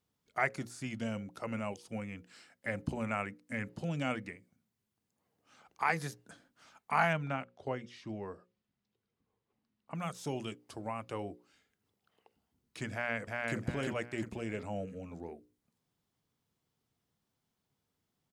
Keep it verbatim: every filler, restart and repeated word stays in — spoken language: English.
I could see them coming out swinging and pulling out a, and pulling out a game. I just, I am not quite sure. I'm not sold that Toronto can have can play like they played at home on the road.